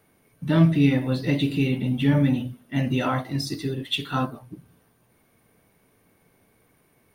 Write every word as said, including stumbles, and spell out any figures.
Dampier was educated in Germany and the Art Institute of Chicago.